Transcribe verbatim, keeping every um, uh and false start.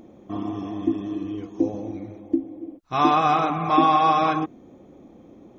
一弘安满